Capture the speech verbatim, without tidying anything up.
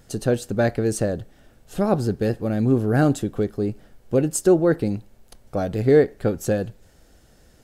to touch the back of his head. Throbs a bit when I move around too quickly, but it's still working. Glad to hear it, Coat said.